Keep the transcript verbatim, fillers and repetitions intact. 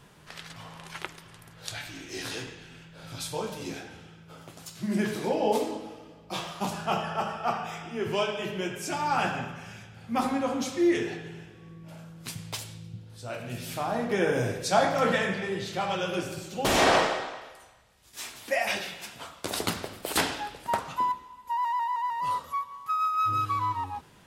Seid ihr irre? Was wollt ihr? Mir drohen? Ihr wollt nicht mehr zahlen. Machen wir doch ein Spiel. Seid nicht feige. Zeigt euch endlich, Kavallerist des Thrones. Berg!